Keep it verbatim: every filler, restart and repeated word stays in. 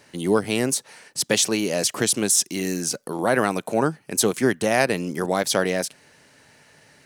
in your hands, especially as Christmas is right around the corner. And so if you're a dad and your wife's already asked,